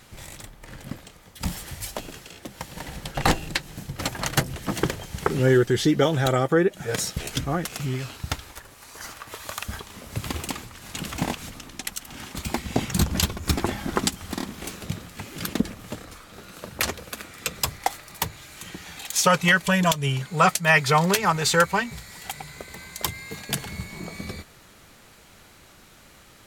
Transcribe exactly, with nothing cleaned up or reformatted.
Familiar with your seatbelt and how to operate it? Yes. All right, here you go. Start the airplane on the left mags only on this airplane.